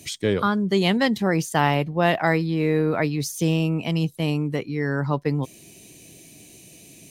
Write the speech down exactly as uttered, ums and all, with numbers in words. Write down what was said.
scale. On the inventory side, what are you, are you seeing anything that you're hoping will